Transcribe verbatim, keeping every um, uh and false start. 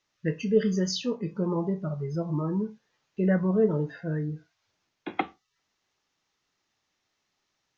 La tubérisation est commandée par des hormones élaborées dans les feuilles.